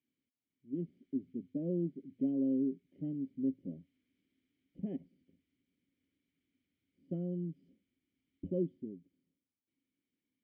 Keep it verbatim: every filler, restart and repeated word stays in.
This is the Bells Gallo transmitter. Test. Sounds plosive.